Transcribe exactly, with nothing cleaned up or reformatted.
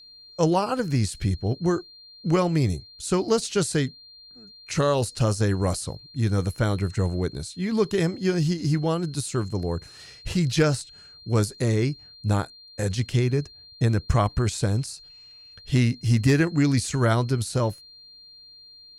a lot of these people were well-meaning. So let's just say Charles Taze Russell, you know, the founder of Jehovah's Witness. You look at him, you know, he, he wanted to serve the Lord. He just was, A, not educated in a proper sense. He he didn't really surround himself